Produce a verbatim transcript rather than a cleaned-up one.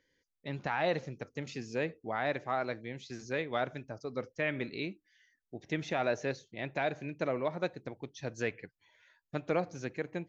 انت عارف انت بتمشي ازاي، وعارف عقلك بيمشي ازاي، وعارف انت هتقدر تعمل ايه، وبتمشي على اساسه. يعني انت عارف ان انت لو لوحدك انت ما كنتش هتذاكر، فانت رحت ذاكرت.